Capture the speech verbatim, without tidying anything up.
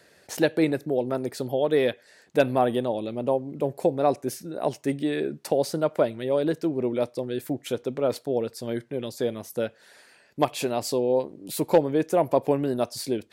släppa in ett mål, men liksom ha det, den marginalen. Men de, de kommer alltid, alltid ta sina poäng. Men jag är lite orolig att om vi fortsätter på det här spåret som vi har gjort nu de senaste matcherna, så, så kommer vi trampa på en mina till slut.